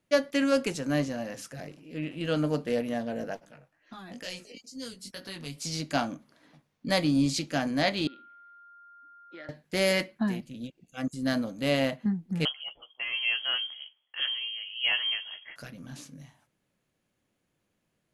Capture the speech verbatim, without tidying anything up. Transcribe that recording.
やってるわけじゃないじゃないですか。い、いろんなことやりながらだから。はい。なんか一日のうち例えばいちじかんなりにじかんなりやってっはい。ていう感じなので、うんうん。結構かかりますね。